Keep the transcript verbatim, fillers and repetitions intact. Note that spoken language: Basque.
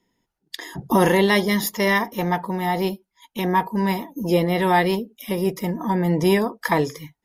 Horrela janztea emakumeari, emakume generoari egiten omen dio kalte.